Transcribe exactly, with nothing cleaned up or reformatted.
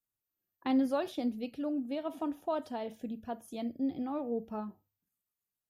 Eine solche Entwicklung wäre von Vorteil für die Patienten in Europa.